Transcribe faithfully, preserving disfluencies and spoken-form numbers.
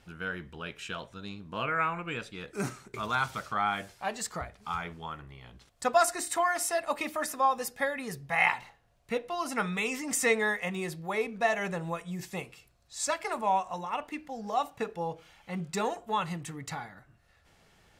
Very Blake Shelton-y. Butter on a biscuit. I laughed, I cried. I just cried. I won in the end. Tobuscus Taurus said, okay, first of all, this parody is bad. Pitbull is an amazing singer, and he is way better than what you think. Second of all, a lot of people love Pitbull and don't want him to retire.